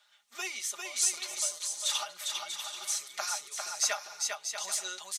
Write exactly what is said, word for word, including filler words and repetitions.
为什么使徒们传福音如此大有功效？同时，同时